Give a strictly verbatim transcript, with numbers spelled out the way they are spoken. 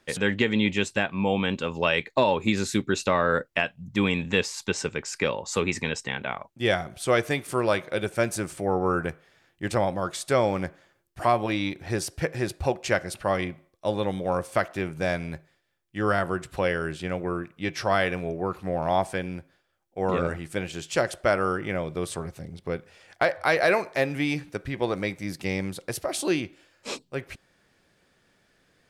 They're giving you just that moment of like, oh, he's a superstar at doing this specific skill, so he's going to stand out. Yeah. So I think for like a defensive forward, you're talking about Mark Stone, probably his his poke check is probably a little more effective than your average players, you know, where you try it and will work more often, or yeah. he finishes checks better, you know, those sort of things. But I, I, I don't envy the people that make these games, especially like